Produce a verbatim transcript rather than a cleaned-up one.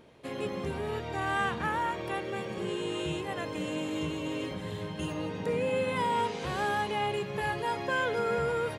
Itu tak akan mengkhianati. Impian ada di tengah peluh.